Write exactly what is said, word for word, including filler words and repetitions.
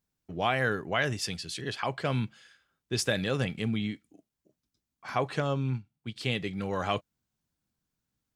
why are why are these things so serious? How come this, that, and the other thing? And we, how come we can't ignore how